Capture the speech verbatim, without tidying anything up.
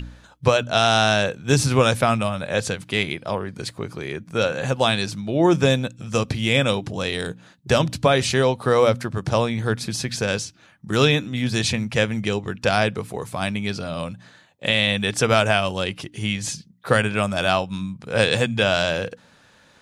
But uh, this is what I found on S F Gate. I'll read this quickly. The headline is "More Than the Piano Player, Dumped by Sheryl Crow After Propelling Her to Success. Brilliant musician Kevin Gilbert died before finding his own." And it's about how like he's credited on that album. And uh,